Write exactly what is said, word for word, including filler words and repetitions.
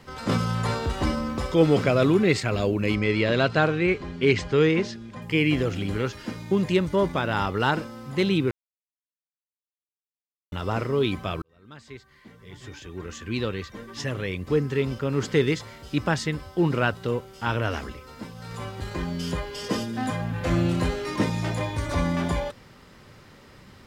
Como cada lunes a la una y media de la tarde, esto es Queridos Libros, un tiempo para hablar de libros. Navarro y Pablo Dalmases, sus seguros servidores, se reencuentren con ustedes y pasen un rato agradable.